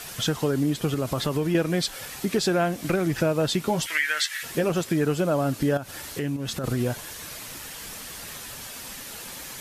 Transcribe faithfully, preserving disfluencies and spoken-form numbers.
Consejo de Ministros del pasado viernes y que serán realizadas y construidas en los astilleros de Navantia en nuestra ría.